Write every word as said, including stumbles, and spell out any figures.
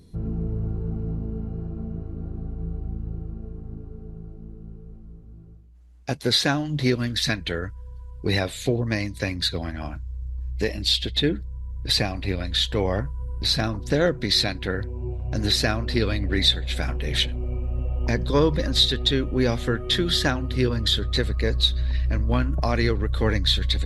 At the Sound Healing Center, we have four main things going on: the Institute, the Sound Healing Store, the Sound Therapy Center, and the Sound Healing Research Foundation. At Globe Institute, we offer two sound healing certificates and one audio recording certificate.